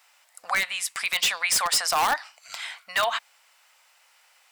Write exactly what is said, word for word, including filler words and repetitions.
where these prevention resources are, know